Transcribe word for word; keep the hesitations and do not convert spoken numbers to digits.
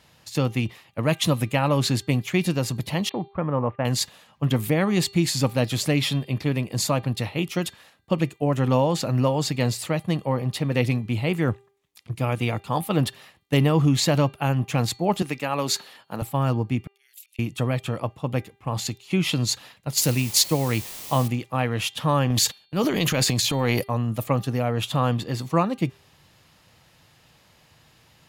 So the erection of the gallows is being treated as a potential criminal offence under various pieces of legislation, including incitement to hatred, public order laws, and laws against threatening or intimidating behaviour. Gardaí are confident they know who set up and transported the gallows, and a file will be prepared for the Director of Public Prosecutions. That's the lead story on the Irish Times. Another interesting story on the front of the Irish Times is Veronica